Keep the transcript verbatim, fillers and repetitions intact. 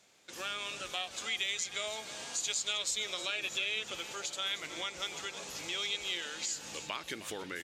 Ground about three days ago. It's just now seeing the light of day for the first time in one hundred million years. The Bakken Formation.